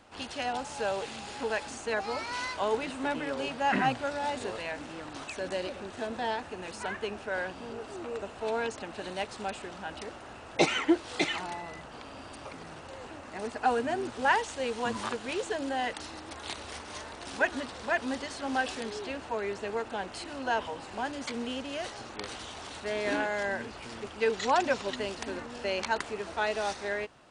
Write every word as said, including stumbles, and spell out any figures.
Details, so collect several. Always remember to leave that mycorrhiza there so that it can come back and there's something for the forest and for the next mushroom hunter. um, and with, oh, and then lastly, what the reason that what what medicinal mushrooms do for you is they work on two levels. One is immediate. They are they do wonderful things for the, they help you to fight off various